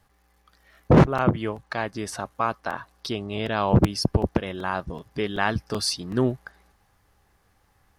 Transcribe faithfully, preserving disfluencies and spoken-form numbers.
Flavio Calle Zapata, quien era obispo prelado del Alto Sinú.